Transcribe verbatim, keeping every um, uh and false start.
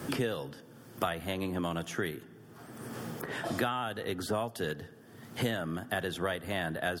killed by hanging him on a tree. God exalted him at his right hand as